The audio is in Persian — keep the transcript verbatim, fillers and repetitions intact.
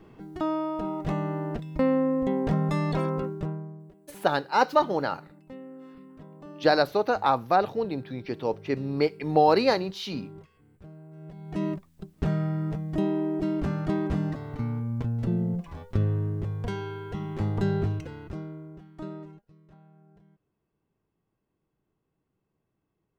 صنعت و هنر. جلسات اول خوندیم تو این کتاب که معماری یعنی چی؟